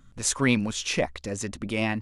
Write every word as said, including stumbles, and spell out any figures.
The scream was checked as it began